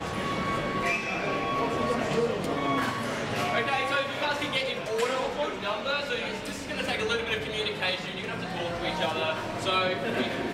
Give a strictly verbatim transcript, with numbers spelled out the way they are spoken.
Okay, so if you guys can get in order of what number, so this is going to take a little bit of communication. You're going to have to talk to each other. So.